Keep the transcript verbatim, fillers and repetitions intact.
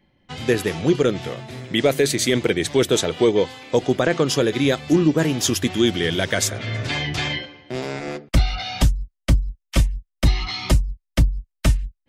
Desde muy pronto, vivaces y siempre dispuestos al juego, ocupará con su alegría un lugar insustituible en la casa.